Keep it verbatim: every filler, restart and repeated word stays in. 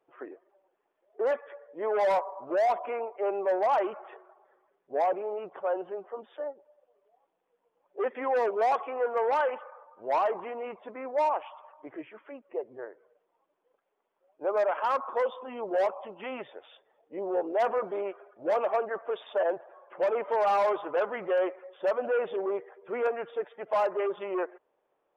for you. If you are walking in the light, why do you need cleansing from sin? If you are walking in the light, why do you need to be washed? Because your feet get dirty. No matter how closely you walk to Jesus, you will never be one hundred percent twenty-four hours of every day, seven days a week, three hundred sixty-five days a year.